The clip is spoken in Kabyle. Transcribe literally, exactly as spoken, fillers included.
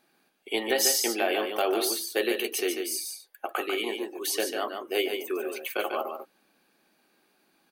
Inna-as Imleɛɛan Ṭawes: balak ad tayes, aql-iyi deg ussan-a, dayen tura tekfa lɣerba.